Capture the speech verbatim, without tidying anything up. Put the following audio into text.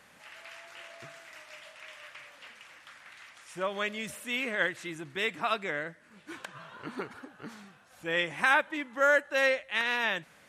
So when you see her, she's a big hugger. Say, happy birthday, Anne.